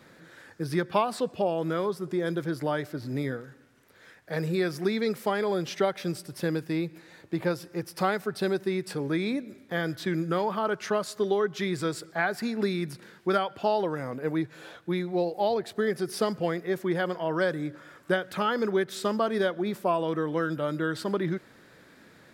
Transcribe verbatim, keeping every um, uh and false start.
is the Apostle Paul knows that the end of his life is near. And he is leaving final instructions to Timothy because it's time for Timothy to lead and to know how to trust the Lord Jesus as he leads without Paul around. And we, we will all experience at some point, if we haven't already, that time in which somebody that we followed or learned under, somebody who